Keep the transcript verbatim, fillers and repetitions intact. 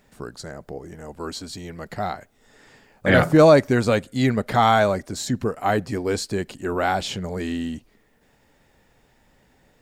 for example, you know, versus Ian MacKay. Like, yeah. I feel like there's like Ian MacKay, like the super idealistic, irrationally